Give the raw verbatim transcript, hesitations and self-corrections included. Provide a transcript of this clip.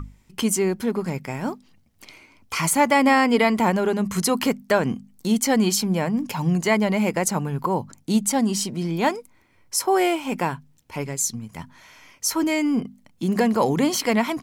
퀴즈 풀고 갈까요? 다사다난이란 단어로는 부족했던 이천이십 년 경자년의 해가 저물고 이천이십일 년 소의 해가 밝았습니다. 소는 인간과 오랜 시간을 함께